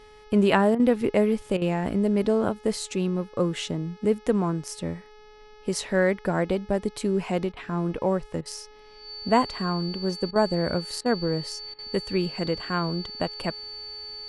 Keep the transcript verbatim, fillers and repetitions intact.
In the island of Erythea, in the middle of the stream of ocean, lived the monster, his herd guarded by the two-headed hound Orthus. That hound was the brother of Cerberus, the three-headed hound that kept